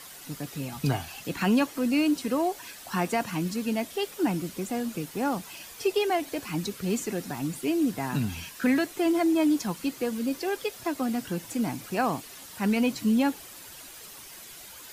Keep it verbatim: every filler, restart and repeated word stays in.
돼요. 네. 이 박력분은 주로 과자 반죽이나 케이크 만들 때 사용되고요. 튀김할 때 반죽 베이스로도 많이 쓰입니다. 음. 글루텐 함량이 적기 때문에 쫄깃하거나 그렇진 않고요. 반면에 중력